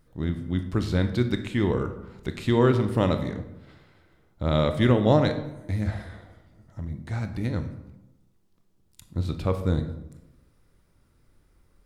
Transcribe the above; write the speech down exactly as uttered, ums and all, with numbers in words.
We've, we've presented the cure. The cure is in front of you. Uh, if you don't want it, yeah, I mean, goddamn. This is a tough thing.